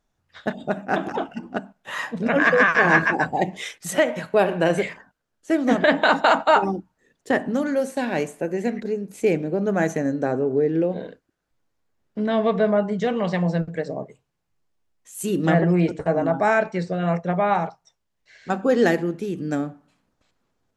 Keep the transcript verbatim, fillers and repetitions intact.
Non lo sai. Sai, guarda, se- sei una bravissima. Cioè, non lo sai, state sempre insieme. Quando mai se n'è andato quello? No, vabbè, ma di giorno siamo sempre soli. Sì, ma Cioè, lui quando sta da una torna? parte, io sto da un'altra parte. Ma quella è routine.